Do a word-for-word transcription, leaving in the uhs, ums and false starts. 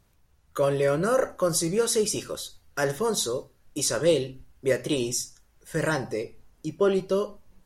Con Leonor concibió seis hijos: Alfonso, Isabel, Beatriz, Ferrante, Hipólito